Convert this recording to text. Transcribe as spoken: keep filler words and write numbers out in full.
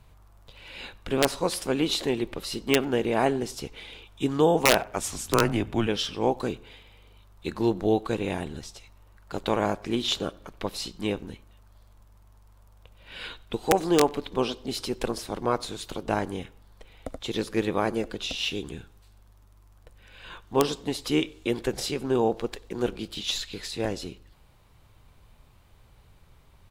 Превосходство личной или повседневной реальности и новое осознание более широкой и глубокой реальности, которая отлична от повседневной. Духовный опыт может нести трансформацию страдания через горевание к очищению. Может нести интенсивный опыт энергетических связей.